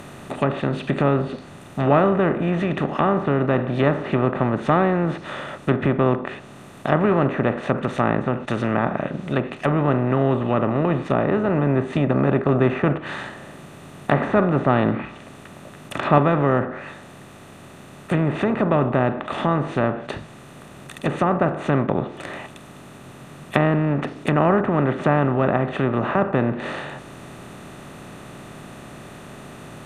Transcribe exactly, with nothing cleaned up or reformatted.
questions, because while they're easy to answer, that yes, he will come with science, but people, everyone should accept the science, so it doesn't matter, like everyone knows what a mu'jiza is, and when they see the miracle, they should accept the sign. However, when you think about that concept, it's not that simple. And in order to understand what actually will happen,